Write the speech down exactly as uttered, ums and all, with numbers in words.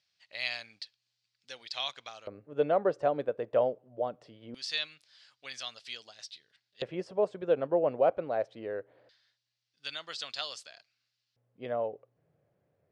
and that we talk about him. The numbers tell me that they don't want to use him when he's on the field last year. If he's supposed to be their number one weapon last year, the numbers don't tell us that. You know,